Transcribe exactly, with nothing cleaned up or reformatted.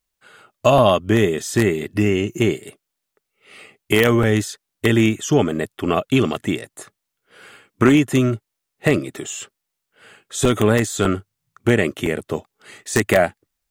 A, B, C, D, E. Airways eli suomennettuna ilmatiet. Breathing, hengitys. Circulation, verenkierto sekä